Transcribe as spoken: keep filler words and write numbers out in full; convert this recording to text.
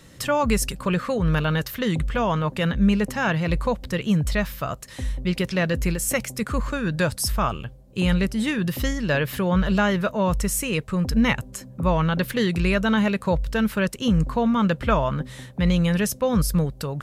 Tragisk kollision mellan ett flygplan och en militärhelikopter inträffat, vilket ledde till sextiosju dödsfall. Enligt ljudfiler från live A T C punkt net varnade flygledarna helikoptern för ett inkommande plan, men ingen respons mottogs.